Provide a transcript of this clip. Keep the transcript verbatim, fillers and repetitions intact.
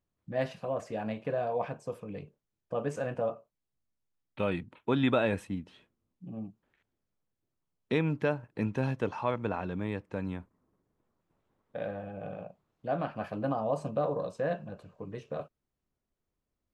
ماشي خلاص، يعني كده واحد صفر ليا. طب اسأل انت بقى. طيب قول لي بقى يا سيدي، مم. امتى انتهت الحرب العالمية التانية؟ آه لا، ما احنا خلينا عواصم بقى ورؤساء، ما تدخليش بقى.